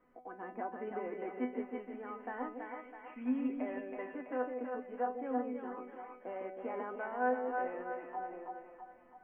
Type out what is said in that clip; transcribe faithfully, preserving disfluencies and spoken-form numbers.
on a encadré le, le type de saisie enfant. Puis, euh, ben, c'est ça, il faut divertir les gens. Euh, puis à la base, euh, on